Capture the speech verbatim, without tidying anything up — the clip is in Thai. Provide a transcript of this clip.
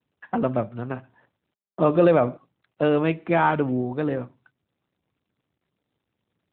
อารมณ์แบบนั้นอ่ะเออก็เลยแบบเออไม่กล้าดูก็เลยแบบ